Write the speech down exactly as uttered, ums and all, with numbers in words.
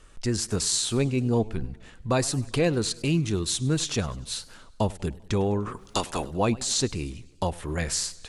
'Tis the swinging open by some careless angel's mischance of the door of the white city of rest.